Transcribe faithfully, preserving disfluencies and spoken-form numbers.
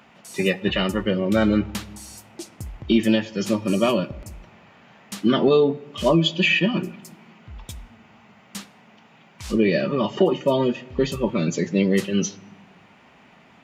to get the chance for a bit more men, and even if there's nothing about it. And that will close the show. What do we get? We've got forty-five, Crystal Hawkman, sixteen regions.